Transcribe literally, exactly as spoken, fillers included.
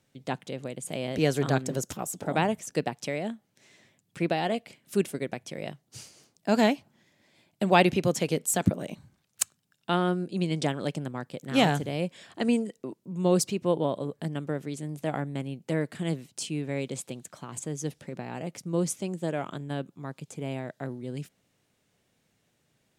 reductive way to say it. Be as reductive um, as possible. Probiotics, good bacteria. Prebiotic, food for good bacteria. Okay. And why do people take it separately? Um, you mean in general, like in the market now yeah. today? I mean, most people, well, a number of reasons. There are many, there are kind of two very distinct classes of prebiotics. Most things that are on the market today are, are really